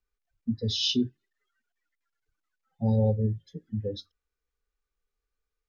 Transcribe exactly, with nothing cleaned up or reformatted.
The ship, however, took rest.